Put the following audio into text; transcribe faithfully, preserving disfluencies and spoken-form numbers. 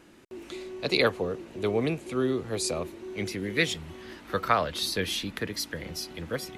At the airport, the woman threw herself into revision for college so she could experience university.